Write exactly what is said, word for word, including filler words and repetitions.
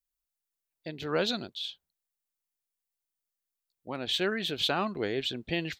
into resonance. When a series of sound waves impinge